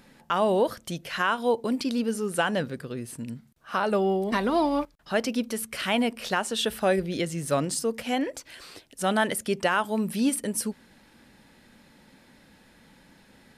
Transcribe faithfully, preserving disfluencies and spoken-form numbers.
auch die Caro und die liebe Susanne begrüßen. Hallo. Hallo. Heute gibt es keine klassische Folge, wie ihr sie sonst so kennt, sondern es geht darum, wie es in Zukunft